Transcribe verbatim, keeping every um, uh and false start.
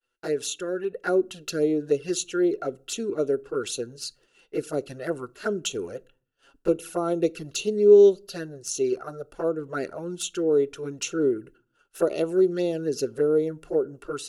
I have started out to tell you the history of two other persons, if I can ever come to it, but find a continual tendency on the part of my own story to intrude, for every man is a very important person.